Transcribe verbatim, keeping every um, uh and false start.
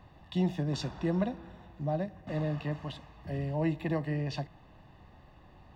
quince de septiembre, ¿vale? En el que pues, eh, hoy creo que se